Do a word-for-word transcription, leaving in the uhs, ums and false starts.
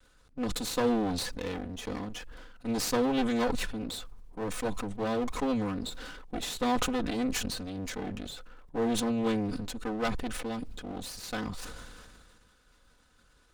Not a soul was there in charge, and the sole living occupants were a flock of wild cormorants, which, startled at the entrance of the intruders, rose on wing and took a rapid flight towards the south.